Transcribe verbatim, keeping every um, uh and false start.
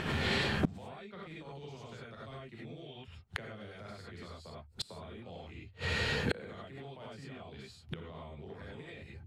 Vaikkakin totuus on se, että kaikki muut kävelee tässä kisassa salin ohi. Kaikki muut paitsi Jallis, joka on urheilumiehiä.